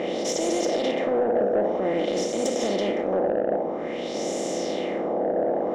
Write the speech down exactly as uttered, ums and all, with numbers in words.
Stated editorial of the book grant is independent rule.